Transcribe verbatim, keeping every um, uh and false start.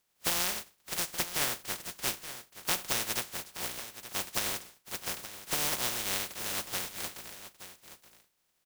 Five, it is the character to speak. I'll play the difference for you. I'll play it. I'll play it. Four on the A, and then I'll play it here.